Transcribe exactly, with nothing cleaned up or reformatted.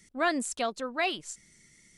Run, Skelter, race!